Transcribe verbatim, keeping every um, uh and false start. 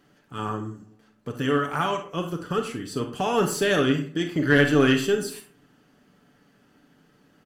Um, but they were out of the country. So Paul and Sally, big congratulations.